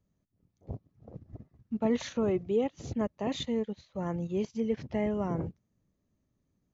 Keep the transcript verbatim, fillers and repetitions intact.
Большой Берс с Наташей и Руслан ездили в Таиланд.